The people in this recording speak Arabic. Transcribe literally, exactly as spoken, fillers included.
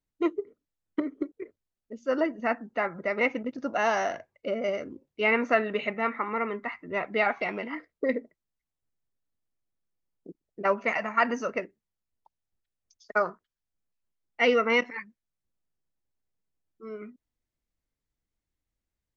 بس والله ساعات بتع- بتعمليها في البيت وتبقى آه، يعني مثلا اللي بيحبها محمرة من تحت ده بيعرف يعملها. لو في لو حد ذوق كده. اه. ايوه ما هي فعلا. مم.